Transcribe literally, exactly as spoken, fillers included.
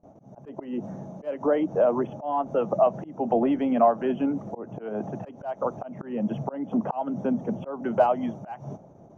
I think we had a great uh, response of, of people believing in our vision for, to, to take back our country and just bring some common sense conservative values back